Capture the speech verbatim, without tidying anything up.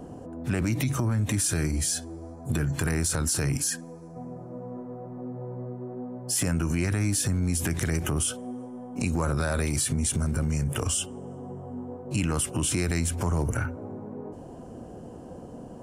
Levítico veintiséis, del tres al seis. Si anduviereis en mis decretos, y guardareis mis mandamientos, y los pusiereis por obra,